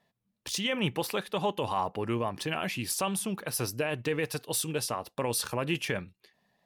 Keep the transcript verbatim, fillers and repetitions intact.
Příjemný poslech tohoto hápodu vám přináší Samsung S S D devět set osmdesát Pro s chladičem.